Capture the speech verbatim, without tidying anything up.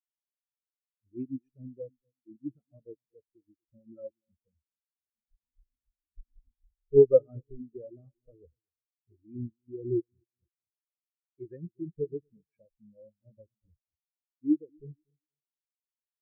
Lebensstandard für diese Arbeitskräfte sich kaum leisten können. Vorbereitung der Nachfeier sowie die Erlebnisse. Events und Tourismus schaffen neue Arbeitsplätze. Jeder fünfte